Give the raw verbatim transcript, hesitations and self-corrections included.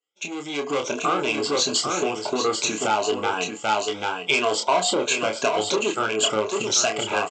Year-over-year growth in earnings since the fourth quarter of two thousand nine. Analysts also expect double-digit earnings growth in the second half